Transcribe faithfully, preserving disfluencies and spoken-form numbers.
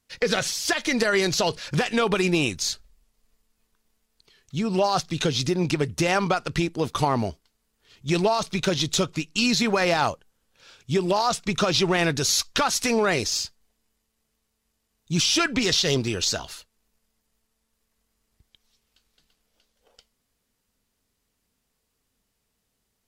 is a secondary insult that nobody needs. You lost because you didn't give a damn about the people of Carmel. You lost because you took the easy way out. You lost because you ran a disgusting race. You should be ashamed of yourself.